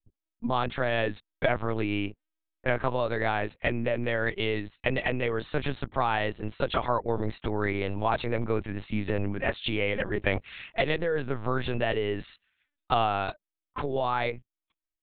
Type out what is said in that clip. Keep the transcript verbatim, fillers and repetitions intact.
Montrez, Beverly, and a couple other guys, and then there is, and and they were such a surprise and such a heartwarming story, and watching them go through the season with S G A and everything. And then there is the version that is uh, Kawhi,